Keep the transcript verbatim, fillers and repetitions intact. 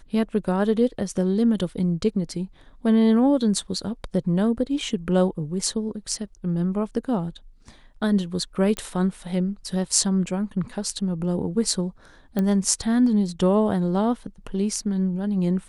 He had regarded it as the limit of indignity when an ordinance was up that nobody should blow a whistle except a member of the guard, and it was great fun for him to have some drunken customer blow a whistle and then stand in his door and laugh at the policeman running in